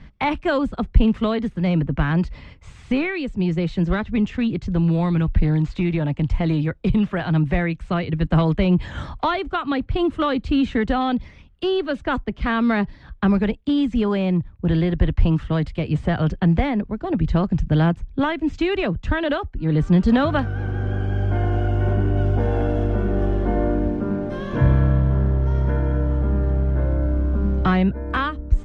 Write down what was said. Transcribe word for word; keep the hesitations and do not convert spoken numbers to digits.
Echoes of Pink Floyd is the name of the band. Serious musicians. We're actually been treated to them warming up here in studio, and I can tell you you're in for it, and I'm very excited about the whole thing. I've got my Pink Floyd t-shirt on. Eva's got the camera, and we're going to ease you in with a little bit of Pink Floyd to get you settled, and then we're going to be talking to the lads live in studio. Turn it up. You're listening to Nova. I'm absolutely